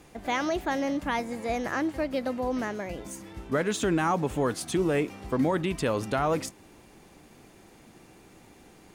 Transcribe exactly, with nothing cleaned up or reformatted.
Family fun and prizes and unforgettable memories. Register now before it's too late. For more details, dial